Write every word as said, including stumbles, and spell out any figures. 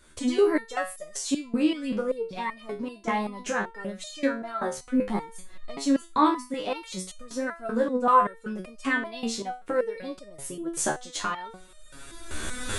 To do her justice, she really believed Anne had made Diana drunk out of sheer malice prepense, and she was honestly anxious to preserve her little daughter from the contamination of further intimacy with such a child.